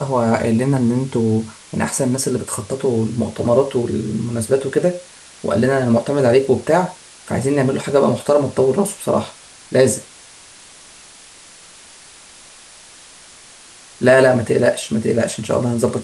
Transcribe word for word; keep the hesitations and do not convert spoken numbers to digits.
هو قال لنا ان انتوا من احسن الناس اللي بتخططوا المؤتمرات والمناسبات وكده، وقال لنا انا معتمد عليك وبتاع، فعايزين نعمل له حاجه بقى محترمه تطور راسه بصراحه. لازم. لا لا، ما تقلقش ما تقلقش، ان شاء الله هنظبط.